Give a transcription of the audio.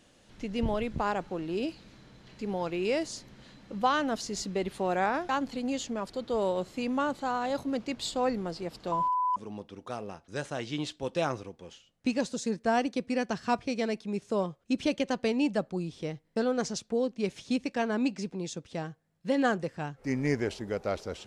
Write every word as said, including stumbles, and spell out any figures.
την τιμωρεί πάρα πολύ, τιμωρίες, βάναυση συμπεριφορά. Αν θρηνήσουμε αυτό το θύμα θα έχουμε τύψει όλοι μας γι' αυτό. Βρωμοτουρκάλα, δεν θα γίνεις ποτέ άνθρωπος. Πήγα στο σιρτάρι και πήρα τα χάπια για να κοιμηθώ. Ήπια και τα πενήντα που είχε. Θέλω να σας πω ότι ευχήθηκα να μην ξυπνήσω πια. Δεν άντεχα. Την είδες στην κατάσταση.